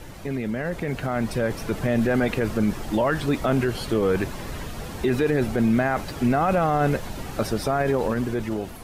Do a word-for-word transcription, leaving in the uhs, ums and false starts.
In the American context, the pandemic has been largely understood is it has been mapped not on a societal or individual